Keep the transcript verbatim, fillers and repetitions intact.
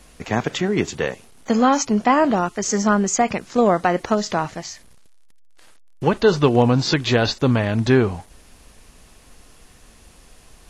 the cafeteria today? The Lost and Found office is on the second floor by the post office. What does the woman suggest the man do?